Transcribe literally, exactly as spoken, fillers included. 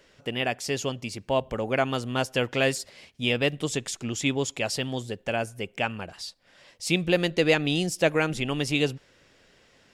tener acceso anticipado a programas masterclass y eventos exclusivos que hacemos detrás de cámaras. Simplemente ve a mi Instagram, si no me sigues,